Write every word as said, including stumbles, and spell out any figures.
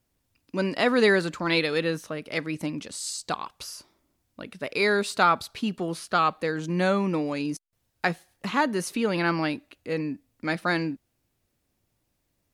whenever there is a tornado, it is like everything just stops. Like the air stops, people stop, there's no noise. I had this feeling and I'm like, and my friend